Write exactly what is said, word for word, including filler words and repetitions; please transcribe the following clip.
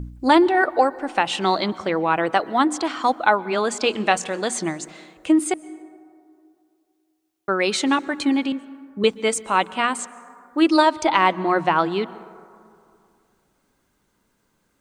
Lender or professional in Clearwater that wants to help our real estate investor listeners consider collaboration opportunities with this podcast. We'd love to add more value